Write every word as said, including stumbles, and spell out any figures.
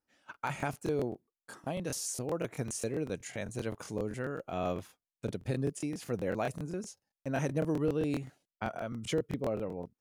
I have to kind of sort of consider the transitive closure of the dependencies for their licenses. And I had never really, I, I'm sure people are there, well,